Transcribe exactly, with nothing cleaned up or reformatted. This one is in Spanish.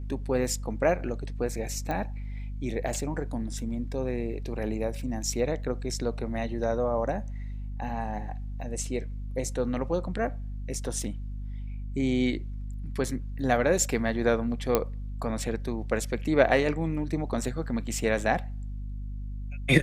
tú puedes comprar, lo que tú puedes gastar y hacer un reconocimiento de tu realidad financiera. Creo que es lo que me ha ayudado ahora a, a decir, esto no lo puedo comprar, esto sí. Y pues la verdad es que me ha ayudado mucho conocer tu perspectiva. ¿Hay algún último consejo que me quisieras dar?